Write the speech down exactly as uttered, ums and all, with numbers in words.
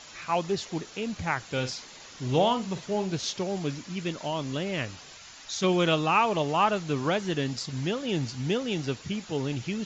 how this would impact us long before the storm was even on land. So it allowed a lot of the residents, millions, millions of people in Houston,